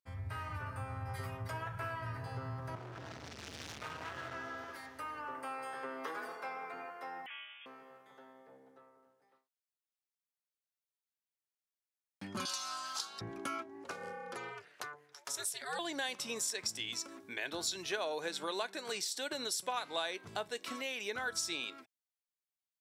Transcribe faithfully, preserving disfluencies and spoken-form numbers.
Since the early nineteen sixties, Mendelssohn Joe has reluctantly stood in the spotlight of the Canadian art scene.